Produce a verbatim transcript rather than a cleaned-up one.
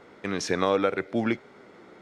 en el Senado de la República.